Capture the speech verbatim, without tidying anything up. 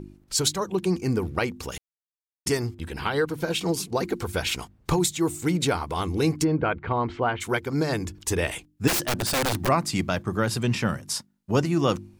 So start looking in the right place. LinkedIn, you can hire professionals like a professional. Post your free job on linkedin.com slash recommend today. This episode is brought to you by Progressive Insurance. Whether you love